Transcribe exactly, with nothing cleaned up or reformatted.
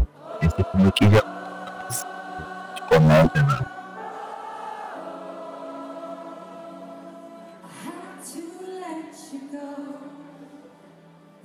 Desde como que já comédia, né?